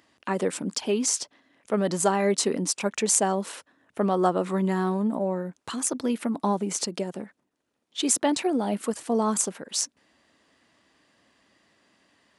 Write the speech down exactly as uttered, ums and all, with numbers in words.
either from taste, from a desire to instruct herself, from a love of renown, or possibly from all these together. She spent her life with philosophers.